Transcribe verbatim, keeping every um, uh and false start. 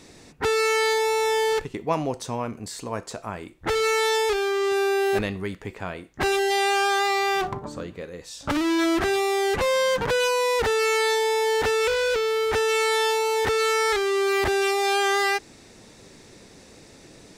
Pick it one more time and slide to eight. And then re-pick eight. So you get this.